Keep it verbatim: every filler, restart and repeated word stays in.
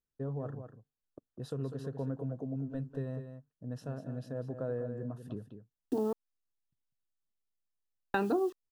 o arroz. Y eso es lo que se come como comúnmente en esa, en esa época de, de más frío. ¿Cuándo?